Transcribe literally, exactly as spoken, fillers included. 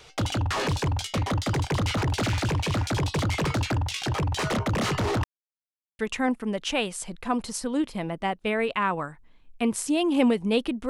Returned from the chase had come to salute him at that very hour, and seeing him with naked